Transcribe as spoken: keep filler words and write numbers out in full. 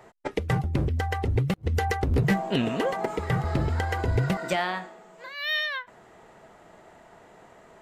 जा